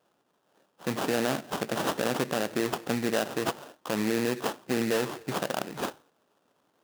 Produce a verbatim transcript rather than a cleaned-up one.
Funciona perquè s'espera que operatius tan diversos com Linux, Windows i Solaris.